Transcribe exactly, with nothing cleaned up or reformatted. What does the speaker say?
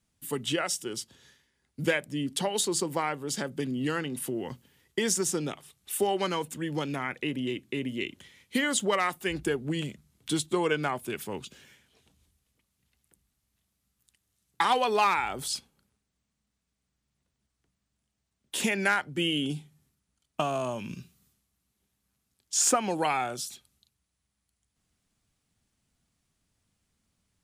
for justice that the Tulsa survivors have been yearning for. Is this enough? four one zero, three one nine, eight eight eight eight. Here's what I think that we, just throw it in out there, folks. Our lives cannot be um, summarized